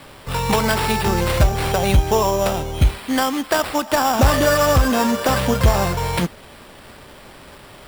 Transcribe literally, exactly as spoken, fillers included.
mbona sijui sasa ipoa. Namtafuta bado namtafuta.